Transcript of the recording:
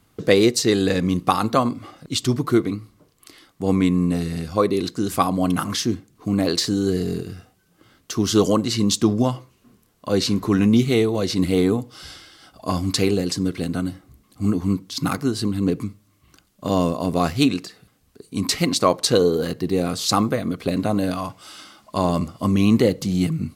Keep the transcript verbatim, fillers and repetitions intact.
Tilbage til min barndom i Stubbekøbing, hvor min øh, højt elskede farmor Nancy, hun altid øh, tussede rundt i sine stuer, og i sin kolonihave og i sin have, og hun talte altid med planterne. Hun, hun snakkede simpelthen med dem, og, og var helt intenst optaget af det der samvær med planterne, og, og, og mente, at de,